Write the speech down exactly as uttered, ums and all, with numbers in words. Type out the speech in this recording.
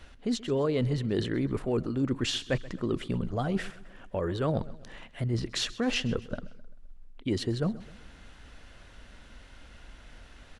His joy and his misery before the ludicrous spectacle of human life are his own, and his expression of them is his own.